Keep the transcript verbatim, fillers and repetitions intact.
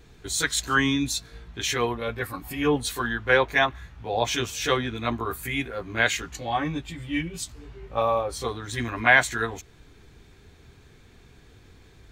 There's six screens to show uh, different fields for your bale count. We'll also show you the number of feet of mesh or twine that you've used. Uh, so there's even a master. It'll